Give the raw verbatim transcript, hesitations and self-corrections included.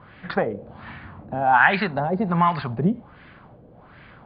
twee. Uh, hij, zit, hij zit normaal dus op drie.